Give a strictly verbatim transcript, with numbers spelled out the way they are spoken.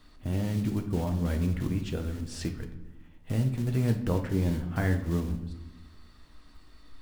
and you would go on writing to each other in secret, and committing adultery in hired rooms.